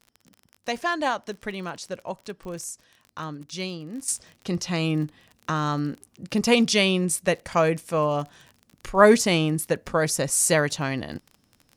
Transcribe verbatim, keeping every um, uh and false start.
they found out that pretty much that octopus um, genes contain um, contain genes that code for proteins that process serotonin.